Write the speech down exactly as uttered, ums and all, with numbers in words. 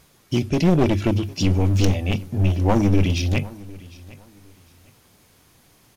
Il periodo riproduttivo avviene, nei luoghi d'origine,